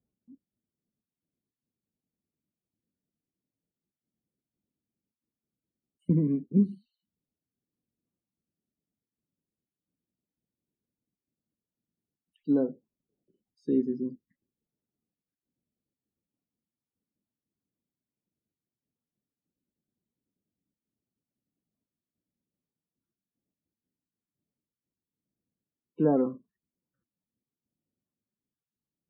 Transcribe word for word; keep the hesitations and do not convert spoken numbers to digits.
Claro, sí, sí, sí. Claro,